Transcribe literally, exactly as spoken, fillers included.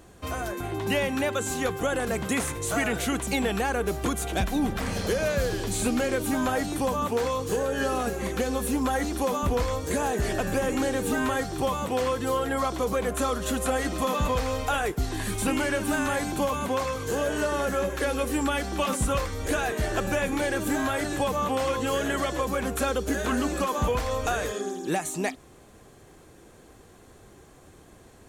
They ain't never see a brother like this, spitting truth in and out of the boots like ooh, hey. So made of you my popo, oh Lord, then of you my popo. Guy, I beg made of you my popo. The only rapper where they tell the truth I hip hop. Aye, so made of you my popo, oh Lord, oh, then of you my poso. Guy, I beg made of you my popo. The only rapper where they tell the people look up. Aye, last night.